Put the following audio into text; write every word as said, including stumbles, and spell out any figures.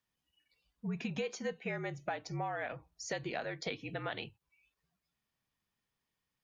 "We could get to the pyramids by tomorrow," said the other, taking the money.